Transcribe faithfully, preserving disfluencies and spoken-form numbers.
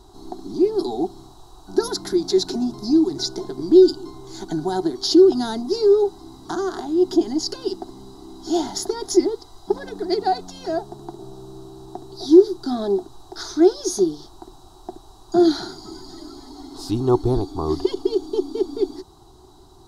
You? Those creatures can eat you instead of me. And while they're chewing on you, I can escape. Yes, that's it. What a great idea. You've gone crazy. See, no panic mode.